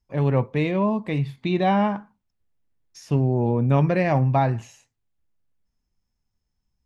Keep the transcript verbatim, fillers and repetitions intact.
Europeo que inspira su nombre a un vals.